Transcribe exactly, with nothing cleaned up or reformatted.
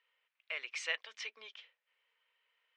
Alexander-teknik.